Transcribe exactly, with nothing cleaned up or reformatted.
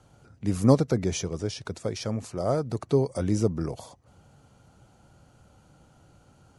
לבנות את הגשר הזה שכתבה אישה מופלאה, דוקטור עליזה בלוך.